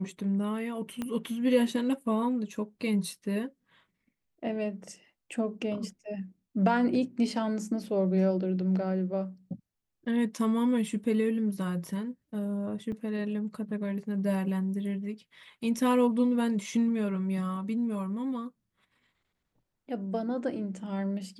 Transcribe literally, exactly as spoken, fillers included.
görmüştüm daha ya. otuz otuz bir yaşlarında falandı. Çok gençti. Evet, çok gençti. Ben ilk nişanlısını sorguya alırdım galiba. Evet, tamamen şüpheli ölüm zaten. Ee, şüpheli ölüm kategorisine değerlendirirdik. İntihar olduğunu ben düşünmüyorum ya. Bilmiyorum ama. Ya bana da intiharmış